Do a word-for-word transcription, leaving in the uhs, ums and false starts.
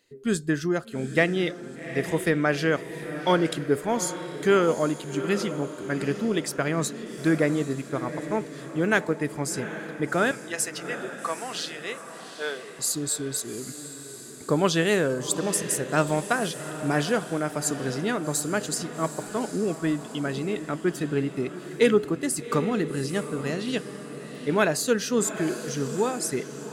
plus de joueurs qui ont gagné des trophées majeurs en équipe de France qu'en l'équipe du Brésil. Donc, malgré tout, l'expérience de gagner des victoires importantes, il y en a côté français. Mais quand même, il y a cette idée de comment gérer euh, ce, ce, ce, comment gérer euh, justement cet avantage majeur qu'on a face aux Brésiliens dans ce match aussi important où on peut imaginer un peu de fébrilité. Et l'autre côté, c'est comment les Brésiliens peuvent réagir. Et moi, la seule chose que je vois, c'est